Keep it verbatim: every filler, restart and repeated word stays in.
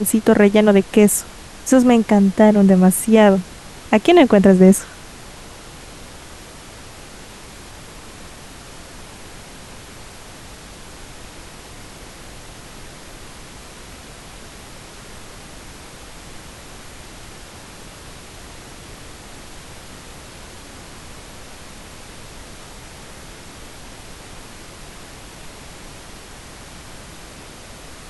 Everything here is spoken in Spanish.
pancito relleno de queso. Esos me encantaron demasiado. Aquí no encuentras de eso.